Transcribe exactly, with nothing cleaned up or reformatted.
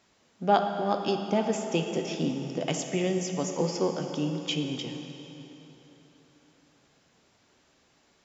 But while it devastated him, the experience was also a game changer.